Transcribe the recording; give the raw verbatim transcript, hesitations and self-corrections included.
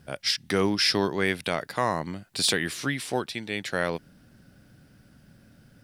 at go shortwave dot com to start your free fourteen day trial.